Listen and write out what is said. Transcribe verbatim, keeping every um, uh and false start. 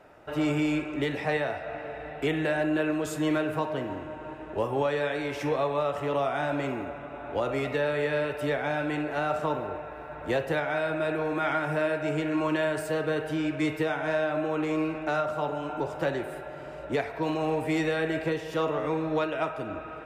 للحياة، إلا أن المسلم الفطن وهو يعيش أواخر عام وبدايات عام آخر يتعامل مع هذه المناسبة بتعامل آخر مختلف يحكمه في ذلك الشرع والعقل.